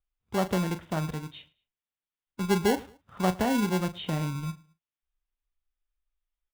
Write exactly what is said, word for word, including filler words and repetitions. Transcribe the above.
Платон Александрович. Зубов, хватая его в отчаянии.